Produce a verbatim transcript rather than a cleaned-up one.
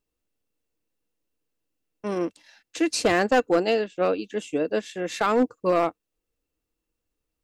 嗯，之前在国内的时候一直学的是商科。